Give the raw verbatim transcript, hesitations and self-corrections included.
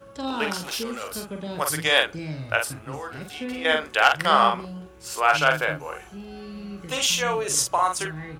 Links in the show notes. Once again, that's nordvpn dot com slash ifanboy. This show is sponsored